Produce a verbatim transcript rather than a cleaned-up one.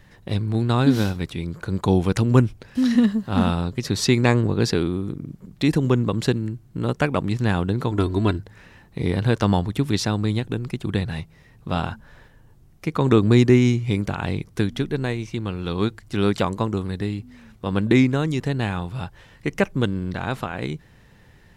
Em muốn nói về, về chuyện cần cù và thông minh. À, cái sự siêng năng và cái sự trí thông minh bẩm sinh nó tác động như thế nào đến con đường của mình. Thì anh hơi tò mò một chút vì sao My nhắc đến cái chủ đề này. Và cái con đường My đi hiện tại từ trước đến nay, khi mà lựa, lựa chọn con đường này đi, và mình đi nó như thế nào, và cái cách mình đã phải